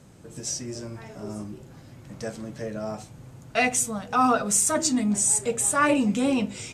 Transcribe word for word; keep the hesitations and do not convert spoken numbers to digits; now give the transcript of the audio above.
this season. Um, it definitely paid off. Excellent. Oh, it was such an ex exciting game.